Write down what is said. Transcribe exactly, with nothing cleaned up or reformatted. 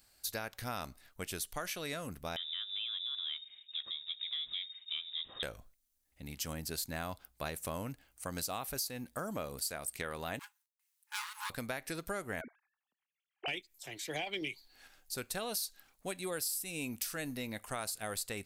dot com, which is partially owned by and he joins us now by phone from his office in Irmo, South Carolina. Welcome back to the program. Hi, thanks for having me. So tell us what you are seeing trending across our state